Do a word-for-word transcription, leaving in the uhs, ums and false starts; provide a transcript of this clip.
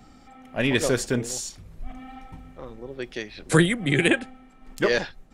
I need we'll assistance. Oh, a little vacation. Were you muted? Yep. Yeah.